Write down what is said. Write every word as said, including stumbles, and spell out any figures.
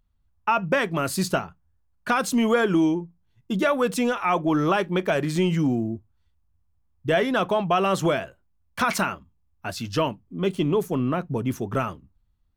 Abeg my sister, catch me well o. E get wetin I go like make I reason you o. The hyena come balance well, catch am as e jump, make e no for knack body for ground.